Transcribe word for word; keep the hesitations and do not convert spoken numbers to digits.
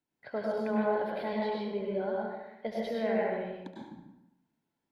cause north of Canterbury is Estuary.